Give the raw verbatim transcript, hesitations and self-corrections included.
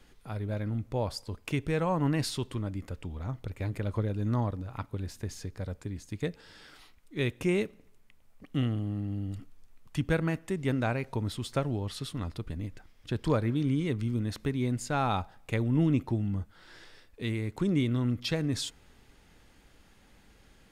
arrivare in un posto che però non è sotto una dittatura, perché anche la Corea del Nord ha quelle stesse caratteristiche, eh, che mm, ti permette di andare come su Star Wars su un altro pianeta. Cioè tu arrivi lì e vivi un'esperienza che è un unicum, e quindi non c'è nessuno